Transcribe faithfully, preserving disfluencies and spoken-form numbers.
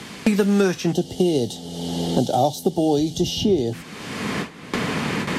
The merchant appeared and asked the boy to shear.